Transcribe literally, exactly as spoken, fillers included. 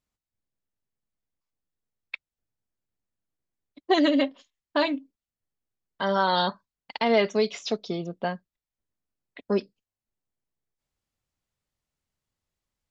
Hangi? Aa, evet, o ikisi çok iyi cidden. O,